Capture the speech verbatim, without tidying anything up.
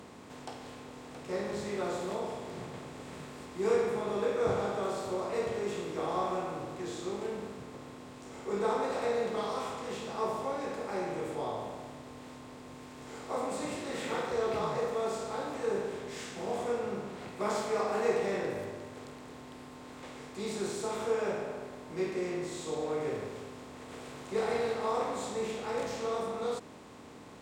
Kennen Sie das noch? Jürgen von der Lippe hat das vor etlichen Jahren gesungen und damit einen beachtlichen Erfolg eingefahren. Offensichtlich hat er da etwas angesprochen, was wir alle kennen. Diese Sache mit den Sorgen, die einen abends nicht einschlafen lassen,